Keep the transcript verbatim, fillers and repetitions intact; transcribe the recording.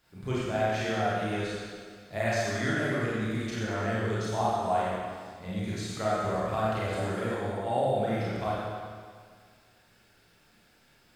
to push back, share ideas, ask for your neighborhood to be featured in our neighborhood spotlight, and you can subscribe to our podcast. We're available on all major podcasts.